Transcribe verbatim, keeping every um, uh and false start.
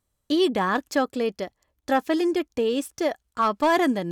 ഈ dark chocolate ട്രഫലിൻറെ taste അപാരം തന്നെ.